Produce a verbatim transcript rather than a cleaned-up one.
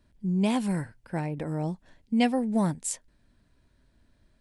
"Never!" cried Earl. "Never once!"